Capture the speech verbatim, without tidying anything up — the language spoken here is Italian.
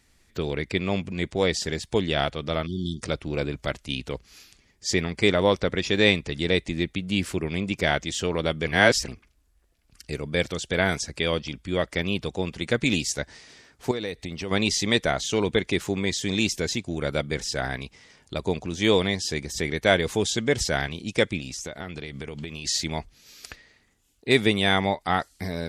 che non ne può essere spogliato dalla nomenclatura del partito. Se non che la volta precedente gli eletti del P D furono indicati solo da Benassi e Roberto Speranza, che oggi il più accanito contro i capilista, fu eletto in giovanissima età solo perché fu messo in lista sicura da Bersani. La conclusione, se il segretario fosse Bersani, i capilista andrebbero benissimo. E veniamo a eh,